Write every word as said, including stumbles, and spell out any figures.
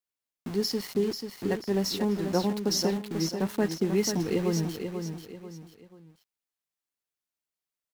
De ce fait, l'appellation de Baron-Tresol qui lui est parfois attribuée semble erronée.